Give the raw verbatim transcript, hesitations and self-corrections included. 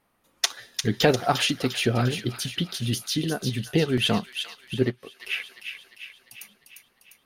Le cadre architectural est typique du style du pérugin de l'époque.